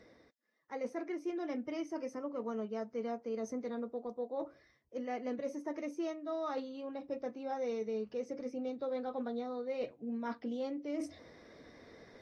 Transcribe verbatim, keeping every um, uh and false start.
Al estar creciendo la empresa, que es algo que, bueno, ya te, te irás enterando poco a poco, la, la empresa está creciendo, hay una expectativa de, de que ese crecimiento venga acompañado de más clientes,